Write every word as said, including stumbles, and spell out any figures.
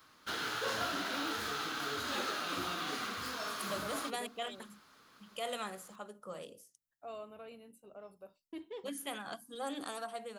طب بصي بقى انا نتكلم رايي. نتكلم عن الصحاب الكويس. اه انا رايي ننسى القرف ده. بصي انا اصلا انا بحب